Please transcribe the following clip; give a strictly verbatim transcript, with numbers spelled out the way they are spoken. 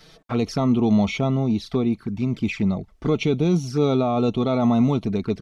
Alexandru Moșanu, istoric din Chișinău. Procedez la alăturarea mai mult decât